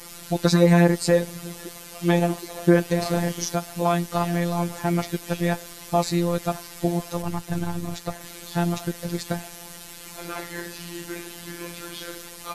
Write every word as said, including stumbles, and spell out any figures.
Mutta se ei häiritse meidän hyönteislähetystä lainkaan. Meillä on hämmästyttäviä asioita puhuttavana tänään noista hämmästyttävistä